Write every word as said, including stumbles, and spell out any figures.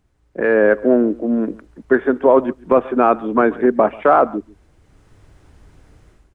é, com, com percentual de vacinados mais rebaixado,